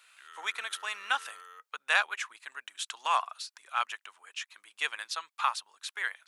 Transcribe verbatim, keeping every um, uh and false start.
For we can explain nothing but that which we can reduce to laws, the object of which can be given in some possible experience.